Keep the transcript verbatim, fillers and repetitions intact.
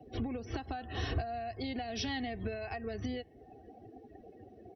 السفر إلى جانب الوزير